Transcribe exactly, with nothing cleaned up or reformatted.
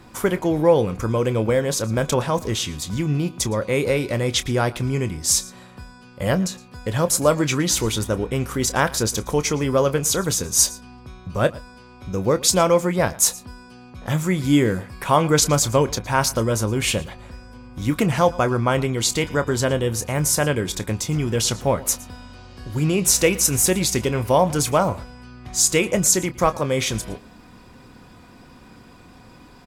critical role in promoting awareness of mental health issues unique to our A A and H P I communities. And it helps leverage resources that will increase access to culturally relevant services. But the work's not over yet. Every year, Congress must vote to pass the resolution. You can help by reminding your state representatives and senators to continue their support. We need states and cities to get involved as well. State and city proclamations will